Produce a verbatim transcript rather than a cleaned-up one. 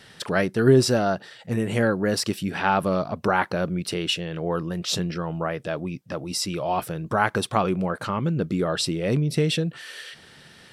right? There is a an inherent risk if you have a, a B R C A mutation or Lynch syndrome, right? That we that we see often. B R C A is probably more common, the B R C A mutation.